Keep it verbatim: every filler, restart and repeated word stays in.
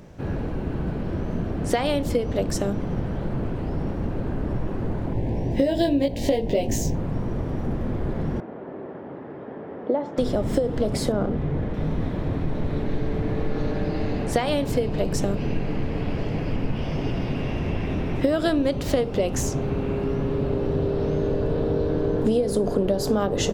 Sei ein Filmplexer. Höre mit Filmplex. Lass dich auf Filmplex hören. Sei ein Filmplexer. Höre mit Filmplex. Wir suchen das magische